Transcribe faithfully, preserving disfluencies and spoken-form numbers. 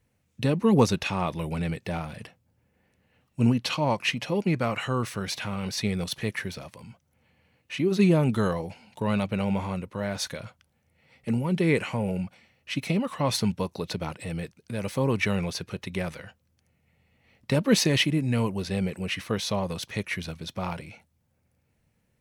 Deborah was a toddler when Emmett died. When we talked, she told me about her first time seeing those pictures of him. She was a young girl growing up in Omaha, Nebraska, and one day at home, she came across some booklets about Emmett that a photojournalist had put together. Deborah says she didn't know it was Emmett when she first saw those pictures of his body.